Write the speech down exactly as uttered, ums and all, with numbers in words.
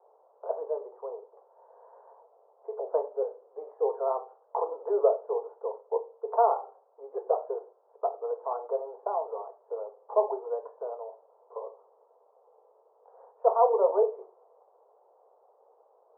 everything in between. People think that these sort of amps couldn't do that sort of stuff, but they can. You just have to spend a bit of time getting the sound right, uh, probably with external products. So how would I rate it?